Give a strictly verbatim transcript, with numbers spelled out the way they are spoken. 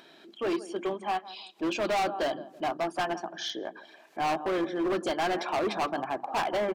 做一次中餐，有的时候都要等两到三个小时，然后或者是如果简单的炒一炒可能还快，但是